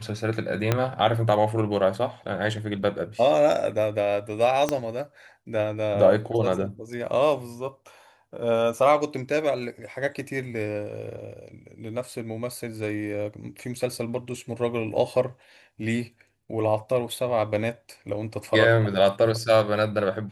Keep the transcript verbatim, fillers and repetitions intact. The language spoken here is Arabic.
المسلسلات القديمة، عارف انت عبد الغفور البرعي صح؟ أنا عايشة في جلباب أبي. اه لا، ده ده ده, ده عظمة ده. ده ده ده أيقونة مسلسل ده. فظيع، اه بالظبط. آه صراحة كنت متابع ل- حاجات كتير ل... لنفس الممثل، زي في مسلسل برضه اسمه الرجل الآخر ليه، والعطار والسبع بنات، لو انت اتفرجت جامد عليه. العطار والسبع بنات ده، أنا بحبه